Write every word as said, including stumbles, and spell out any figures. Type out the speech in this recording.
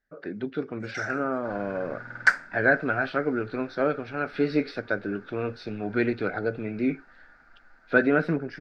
الدكتور كان بيشرح لنا حاجات مالهاش علاقة بالإلكترونكس أوي، كان بيشرح لنا الفيزيكس بتاعت الإلكترونكس، الموبيليتي والحاجات من دي. فدي مثلا ما كنتش